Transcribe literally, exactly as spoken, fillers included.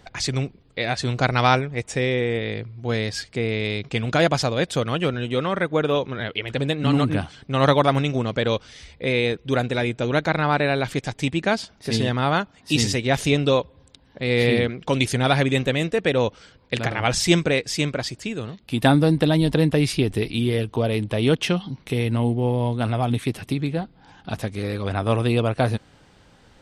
ha sido un, ha sido un carnaval este pues que, que nunca había pasado esto, ¿no? Yo, yo no recuerdo, evidentemente no, no, no, no lo recordamos ninguno, pero eh, durante la dictadura el carnaval eran las fiestas típicas, que sí. se llamaba, y sí. se seguía haciendo eh, sí. condicionadas evidentemente, pero el claro. carnaval siempre siempre ha existido, ¿no? Quitando entre el año treinta y siete y el cuarenta y ocho, que no hubo carnaval ni fiestas típicas, hasta que el gobernador Rodríguez Balcarce